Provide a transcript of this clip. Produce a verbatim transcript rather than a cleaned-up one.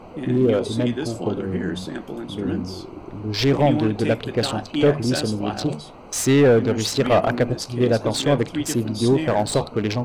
Et euh, même pour le, le, le gérant de, de l'application TikTok, lui, son objectif, c'est euh, de réussir à, à captiver l'attention avec toutes ces vidéos, faire en sorte que les gens